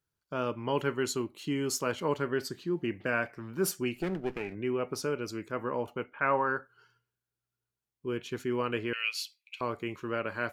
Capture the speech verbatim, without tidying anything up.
Uh, Multiversal Q slash Ultiversal Q will be back this weekend with a new episode as we cover Ultimate Power, which if you want to hear us talking for about a half